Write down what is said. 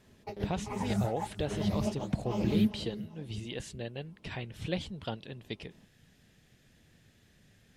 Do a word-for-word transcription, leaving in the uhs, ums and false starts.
Passen Sie auf, dass sich aus dem Problemchen, wie Sie es nennen, kein Flächenbrand entwickelt.